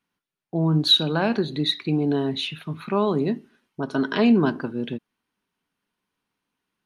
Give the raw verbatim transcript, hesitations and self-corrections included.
Oan saladisdiskriminaasje fan froulju moat in ein makke wurde.